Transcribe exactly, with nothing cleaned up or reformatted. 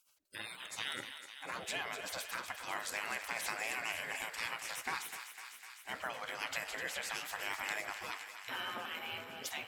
And I'm Jim, and this is Topic Lore, the only place on the internet you're going to hear topics discussed. April, would you like to introduce yourself, or do you have anything to plug? Um, my name is